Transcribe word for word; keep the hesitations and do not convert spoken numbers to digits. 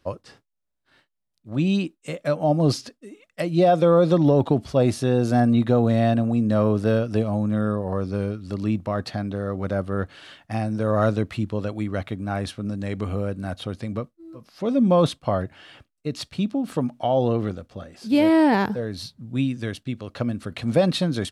We almost, yeah, there are the local places and you go in and we know the, the owner or the, the lead bartender or whatever. And there are other people that we recognize from the neighborhood and that sort of thing. But, but for the most part, it's people from all over the place. Yeah. There, there's we there's people coming for conventions. There's